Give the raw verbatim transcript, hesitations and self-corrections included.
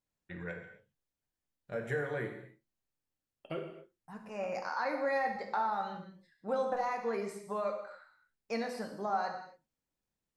read. Uh, Jerry Lee. Uh, okay, I read um, Will Bagley's book, Innocent Blood,